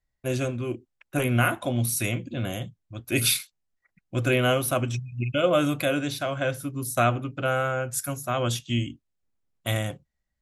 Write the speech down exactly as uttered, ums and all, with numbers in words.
planejando treinar, como sempre, né? Vou ter que... Vou treinar no sábado de manhã, mas eu quero deixar o resto do sábado para descansar. Eu acho que é,